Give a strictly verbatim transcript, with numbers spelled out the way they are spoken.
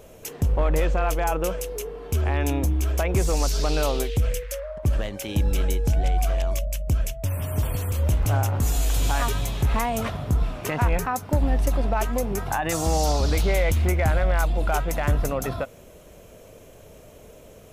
और ढेर सारा प्यार दो and thank you so much. बने रहोगे। Twenty minutes later. हाय, कैसी हैं? आपको मेरे से कुछ बात बोलनी। अरे वो देखिए एक्चुअली क्या है ना, मैं आपको काफी टाइम से नोटिस कर